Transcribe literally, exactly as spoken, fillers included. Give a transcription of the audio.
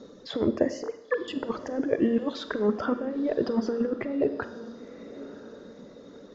sont assez insupportables lorsque l'on travaille dans un local clos.